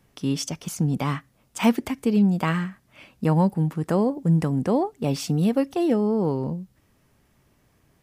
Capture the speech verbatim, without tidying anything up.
듣기 시작했습니다. 잘 부탁드립니다. 영어 공부도 운동도 열심히 해볼게요.